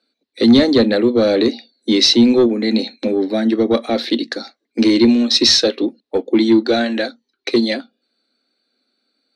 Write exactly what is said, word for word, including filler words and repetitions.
Ennyanja Nalubaale y'esinga obunene mu buvanjuba bwa Afirika ng'eri mu nsi ssatu okuli Uganda, Kenya